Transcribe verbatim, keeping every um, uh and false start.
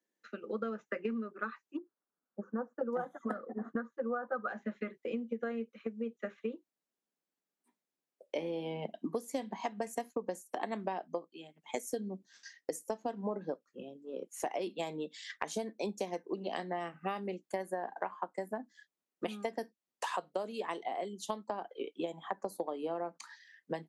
في الأوضة واستجم براحتي، وفي نفس الوقت ما وفي نفس الوقت أبقى سافرت. أنتِ طيب تحبي تسافري؟ آآ بُصّي أنا باحب أسافر بس أنا ب ب يعني باحس إنه السفر مُرهق، يعني في أي يعني عشان أنتِ هتقولي أنا هاعمل كذا، رايحة كذا، إمم. محتاجة تحضّري على الأقل شنطة آآ يعني حتى صغيّرة، ما أنتِ